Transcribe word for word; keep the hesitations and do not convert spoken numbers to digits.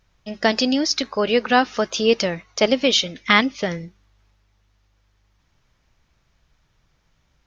and continues to choreograph for theatre, television and film.